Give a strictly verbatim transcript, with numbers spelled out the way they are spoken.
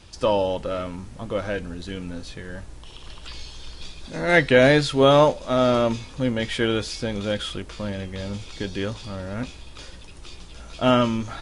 installed. Um, I'll go ahead and resume this here. Alright guys, well, um, let me make sure this thing is actually playing again. Good deal. Alright. Um,